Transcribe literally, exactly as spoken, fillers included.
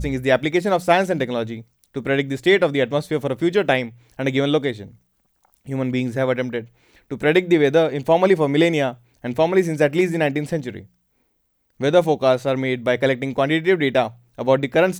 is the application of science and technology to predict the state of the atmosphere for a future time and a given location. Human beings have attempted to predict the weather informally for millennia and formally since at least the nineteenth century. Weather forecasts are made by collecting quantitative data about the current